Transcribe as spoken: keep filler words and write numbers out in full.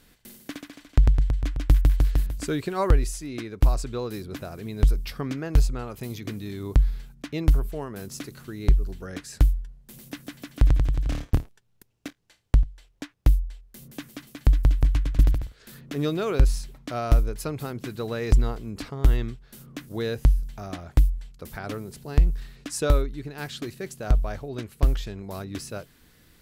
So you can already see the possibilities with that. I mean, there's a tremendous amount of things you can do in performance to create little breaks. And you'll notice uh, that sometimes the delay is not in time with uh, the pattern that's playing. So you can actually fix that by holding function while you set